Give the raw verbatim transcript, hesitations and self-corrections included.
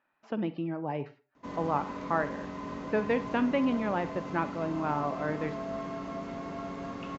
also making your life a lot harder. So if there's something in your life that's not going well, or there's